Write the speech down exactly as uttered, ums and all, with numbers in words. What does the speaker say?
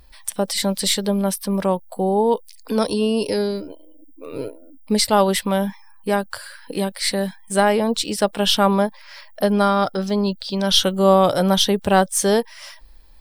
w dwa tysiące siedemnastym roku. No i y, myślałyśmy, jak, jak się zająć i zapraszamy na wyniki naszego, naszej pracy.